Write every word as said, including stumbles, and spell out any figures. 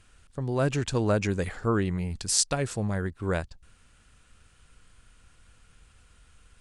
From ledger to ledger they hurry me to stifle my regret.